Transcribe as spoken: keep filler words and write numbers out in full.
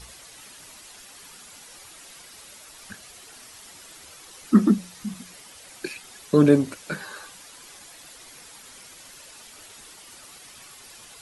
قول انت.